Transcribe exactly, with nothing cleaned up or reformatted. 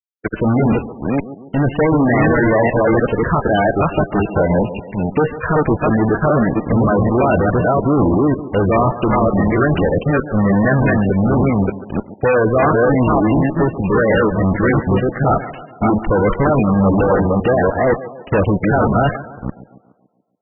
In the same manner, you also look at the cup that Lafaki says, this cup is from the covenant in my blood without you, as often as you drink it, in remembrance of me. For as often as you eat this bread and drink this cup, you proclaim the Lord's death till he comes.